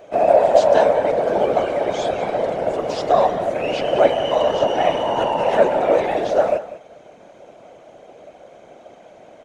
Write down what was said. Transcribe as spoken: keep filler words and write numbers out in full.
Standing in corners from start to finish, great bars and how the wind is that.